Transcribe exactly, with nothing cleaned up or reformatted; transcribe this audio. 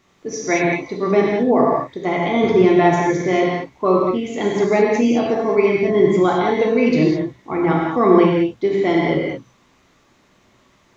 the strength to prevent war. To that end, the ambassador said, quote, peace and serenity of the Korean Peninsula and the region are now firmly defended.